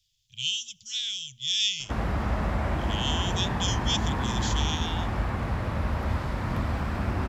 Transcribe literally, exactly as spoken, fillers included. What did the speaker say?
and all the proud, yea, and all that do wickedly shall